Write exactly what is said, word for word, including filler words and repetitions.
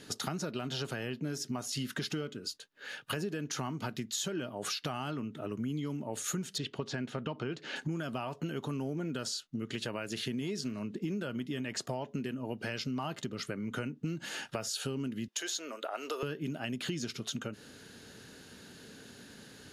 das transatlantische Verhältnis massiv gestört ist. Präsident Trump hat die Zölle auf Stahl und Aluminium auf fünfzig Prozent verdoppelt. Nun erwarten Ökonomen, dass möglicherweise Chinesen und Inder mit ihren Exporten den europäischen Markt überschwemmen könnten, was Firmen wie Thyssen und andere in eine Krise stürzen könnte.